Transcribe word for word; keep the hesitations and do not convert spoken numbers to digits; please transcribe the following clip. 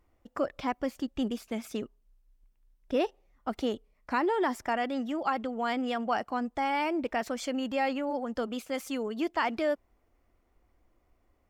ikut capacity business you. Okay? Okay. Kalaulah sekarang ni you are the one yang buat content dekat social media you untuk business you. You tak ada